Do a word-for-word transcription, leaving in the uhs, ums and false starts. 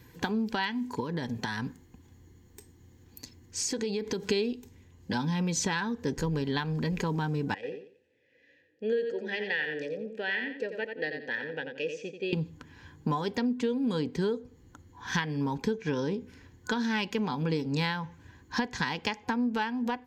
tấm ván của đền tạm. Xuất Ai Cập ký đoạn hai mươi sáu từ câu mười lăm đến câu ba mươi bảy. Ngươi cũng hãy làm những ván cho vách đền tạm bằng cây si tim, mỗi tấm trướng mười thước, hành một thước rưỡi, có hai cái mộng liền nhau. Hết thảy các tấm ván vách